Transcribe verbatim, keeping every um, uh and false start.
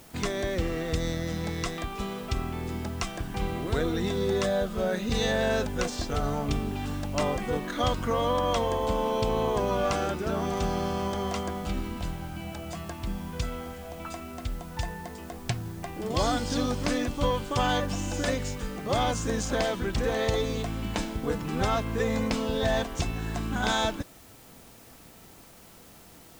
Will he ever hear the sound of the cockcrow at dawn? One, two, three, four, five, six buses every day with nothing left at the